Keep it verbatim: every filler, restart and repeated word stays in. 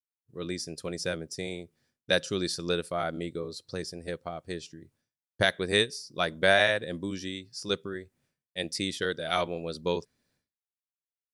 released in twenty seventeen, that truly solidified Migos' place in hip-hop history. Packed with hits like Bad and Bougie, Slippery, and T-Shirt, the album was both